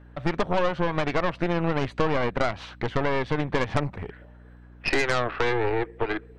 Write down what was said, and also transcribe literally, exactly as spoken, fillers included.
Ciertos jugadores sudamericanos tienen una historia detrás que suele ser interesante. Sí, no, fue por el,